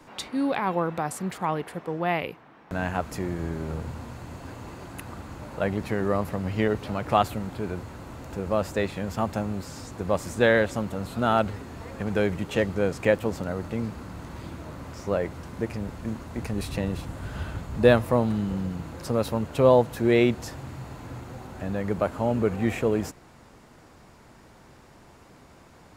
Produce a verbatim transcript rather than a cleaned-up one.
two-hour bus and trolley trip away. And I have to like literally run from here to my classroom to the to the bus station. Sometimes the bus is there, sometimes not. Even though if you check the schedules and everything, it's like they can it can just change. Then from sometimes from twelve to eight, and then get back home. But usually